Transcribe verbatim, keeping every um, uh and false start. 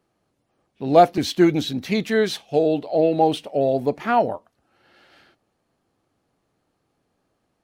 The leftist students and teachers hold almost all the power.